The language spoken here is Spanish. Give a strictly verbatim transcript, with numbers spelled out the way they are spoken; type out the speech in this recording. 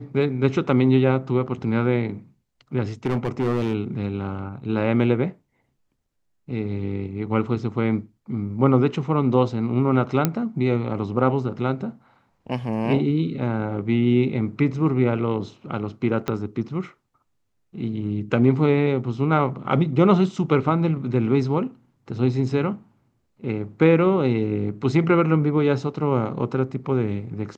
De, de hecho, también yo ya tuve oportunidad de, de asistir a un partido del- de la, la M L B. Eh, igual fue, se fue, en- mm, bueno, de hecho fueron dos, en, uno en Atlanta, vi a, a los Bravos de Atlanta, Ujú. y ah, vi en Pittsburgh, vi a los, a los Piratas de Pittsburgh. Y también fue, pues, una, a mí, yo no soy súper fan del, del béisbol, te soy sincero, eh, pero, eh, pues siempre verlo en vivo ya es otro, ah, otro tipo de, de